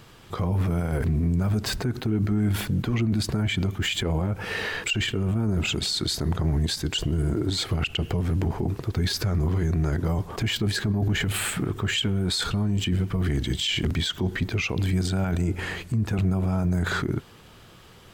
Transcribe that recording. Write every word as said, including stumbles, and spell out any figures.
nawet te, które były w dużym dystansie do Kościoła, prześladowane przez system komunistyczny, zwłaszcza po wybuchu tutaj stanu wojennego. Te środowiska mogły się w Kościele schronić i wypowiedzieć. Biskupi też odwiedzali internowanych.